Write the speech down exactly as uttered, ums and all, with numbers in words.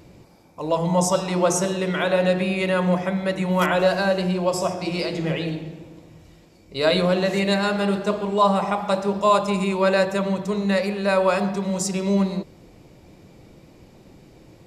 اللهم صل وسلم على نبينا محمد وعلى آله وصحبه أجمعين. يا أيها الذين آمنوا اتقوا الله حق تقاته ولا تموتن إلا وأنتم مسلمون.